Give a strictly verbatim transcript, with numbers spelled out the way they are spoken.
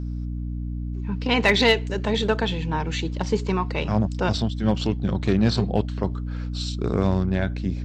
OK, takže, takže dokážeš narušiť. Asi s tým OK. Áno, to... ja som s tým absolútne OK. Nie som otrok z uh, nejakých